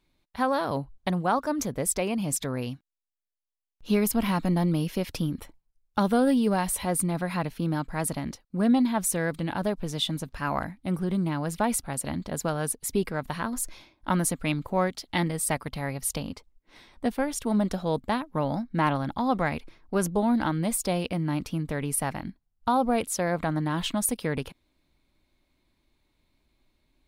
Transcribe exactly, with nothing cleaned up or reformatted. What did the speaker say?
Hello, and welcome to This Day in History. Here's what happened on May fifteenth. Although the U S has never had a female president, women have served in other positions of power, including now as vice president, as well as Speaker of the House, on the Supreme Court, and as Secretary of State. The first woman to hold that role, Madeleine Albright, was born on this day in nineteen thirty-seven. Albright served on the National Security Council.